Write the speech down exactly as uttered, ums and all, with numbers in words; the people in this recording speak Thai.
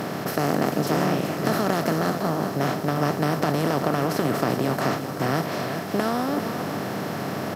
แฟนไม่ใช่ถ้าเขารักกันมากพอนะน้องรักนะตอนนี้เรากำลังรู้สึกอยู่ฝ่ายเดียวค่ะนะน้อง